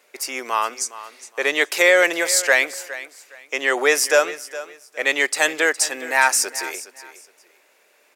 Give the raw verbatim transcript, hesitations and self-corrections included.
to you, moms, that in your care and in your strength, in your wisdom and in your tender tenacity,